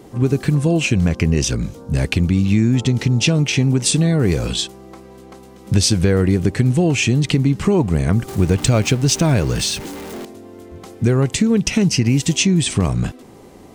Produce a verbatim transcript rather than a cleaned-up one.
with a convulsion mechanism that can be used in conjunction with scenarios. The severity of the convulsions can be programmed with a touch of the stylus. There are two intensities to choose from: